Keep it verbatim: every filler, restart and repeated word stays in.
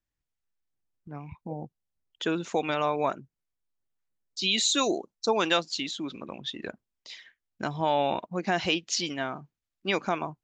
然后就是 Formula One 极速，中文叫极速什么东西的。然后会看黑镜啊，你有看吗？